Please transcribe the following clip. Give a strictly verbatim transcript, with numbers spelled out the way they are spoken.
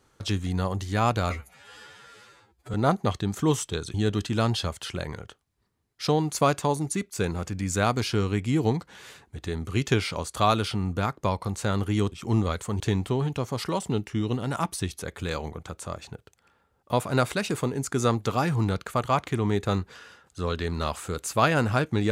Rajivina und Jadar, benannt nach dem Fluss, der sich hier durch die Landschaft schlängelt. Schon zweitausendsiebzehn hatte die serbische Regierung mit dem britisch-australischen Bergbaukonzern Rio unweit von Tinto hinter verschlossenen Türen eine Absichtserklärung unterzeichnet. Auf einer Fläche von insgesamt dreihundert Quadratkilometern soll demnach für zweieinhalb Milliarden